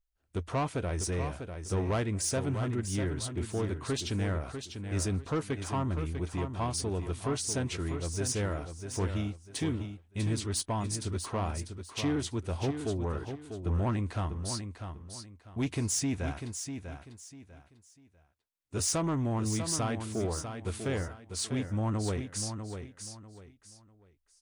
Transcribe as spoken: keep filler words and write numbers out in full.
The prophet Isaiah, though writing seven hundred years before the Christian era, is in perfect harmony with the apostle of the first century of this era, for he, too, in his response to the cry, cheers with the hopeful word, "The morning comes." We can see that. The summer morn we've sighed for, the fair, sweet morn awakes.